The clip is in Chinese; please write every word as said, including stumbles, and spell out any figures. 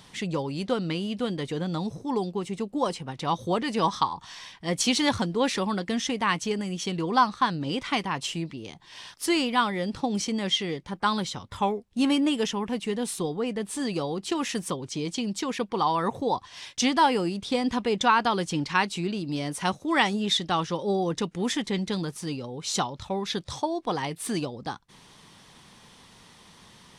是有一顿没一顿的，觉得能糊弄过去就过去吧，只要活着就好。呃，其实很多时候呢，跟睡大街的那些流浪汉没太大区别。最让人痛心的是他当了小偷，因为那个时候他觉得所谓的自由就是走捷径，就是不劳而获。直到有一天他被抓到了警察局里面，才忽然意识到说，哦，这不是真正的自由，小偷是偷不来自由的。